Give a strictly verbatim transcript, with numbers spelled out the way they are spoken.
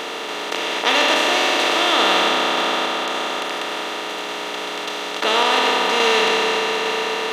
And at the same time, God did